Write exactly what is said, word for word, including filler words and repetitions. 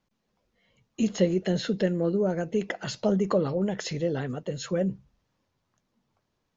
Hitz egiten zuten moduagatik aspaldiko lagunak zirela ematen zuen.